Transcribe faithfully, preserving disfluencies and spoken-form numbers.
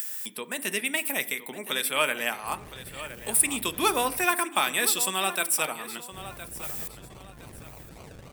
Mentre Devil May Cry, che comunque le sue ore le ha, ho finito due volte la campagna, adesso sono alla terza run.